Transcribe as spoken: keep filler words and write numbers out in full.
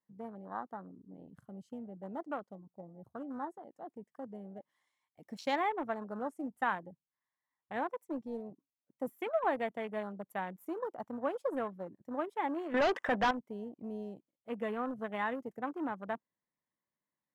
ואני רואה אותם חמישים ובאמת באותו מקום, ויכולים מה זה, את יודעת, להתקדם, וקשה להם, אבל הם גם לא עושים צעד. אני אומרת עצמי, כאילו, תשימו רגע את ההיגיון בצד, שימו, אתם רואים שזה עובד, אתם רואים שאני לא התקדמתי מהיגיון וריאליות, התקדמתי מעבודה